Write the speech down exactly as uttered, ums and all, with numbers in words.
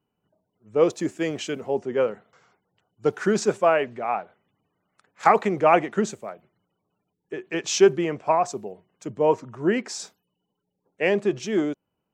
those two things shouldn't hold together. The crucified God. How can God get crucified? It, it should be impossible. To both Greeks and to Jews,